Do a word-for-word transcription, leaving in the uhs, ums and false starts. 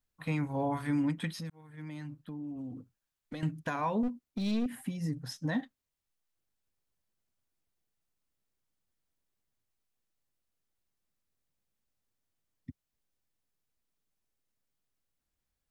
que envolve muito desenvolvimento mental e físico, né?